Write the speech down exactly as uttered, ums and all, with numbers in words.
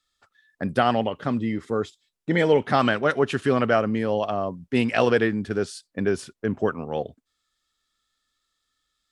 And Donald, I'll come to you first. Give me a little comment. What, what you're feeling about Emil uh, being elevated into this, into this important role?